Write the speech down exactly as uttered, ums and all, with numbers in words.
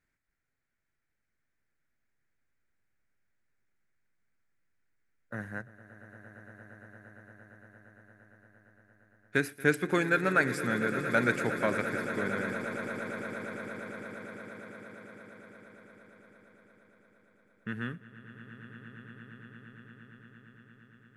Aha. Fes- Facebook oyunlarından hangisini oynuyordun? Ben de çok fazla Facebook oynuyorum. Hı hı.